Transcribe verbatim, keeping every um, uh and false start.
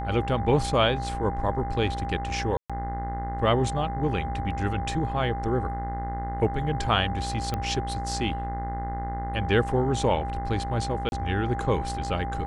I looked on both sides for a proper place to get to shore, for I was not willing to be driven too high up the river, hoping in time to see some ships at sea, and therefore resolved to place myself as near the coast as I could.